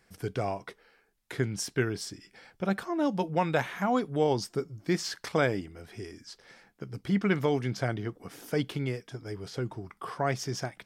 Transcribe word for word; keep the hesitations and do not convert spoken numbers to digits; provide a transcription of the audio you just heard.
the dark conspiracy. But I can't help but wonder how it was that this claim of his, that the people involved in Sandy Hook were faking it, that they were so-called crisis actors,